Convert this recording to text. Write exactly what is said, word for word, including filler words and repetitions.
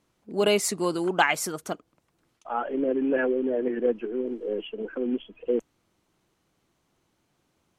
waraysigooda u dhacay sida tan. inaa lillahi wa inaa ilayhi raajicuun. sheekh maxamed yuusuf